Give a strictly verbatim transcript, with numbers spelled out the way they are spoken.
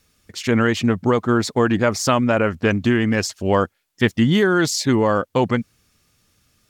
next generation of brokers, or do you have some that have been doing this for fifty years who are open